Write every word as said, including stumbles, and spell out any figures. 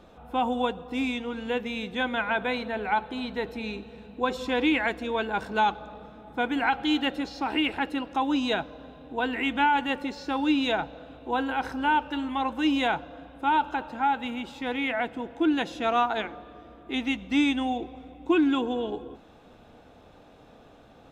فهو الدين الذي جمع بين العقيدة والشريعة والأخلاق، فبالعقيدة الصحيحة القوية والعبادة السوية والأخلاق المرضية فاقت هذه الشريعة كل الشرائع، إذ الدين كله